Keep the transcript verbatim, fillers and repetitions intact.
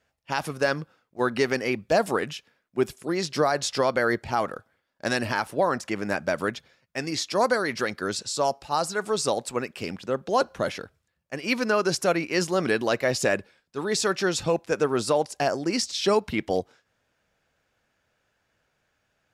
Half of them were given a beverage with freeze-dried strawberry powder, and then half weren't given that beverage, and these strawberry drinkers saw positive results when it came to their blood pressure. And even though the study is limited, like I said, the researchers hope that the results at least show people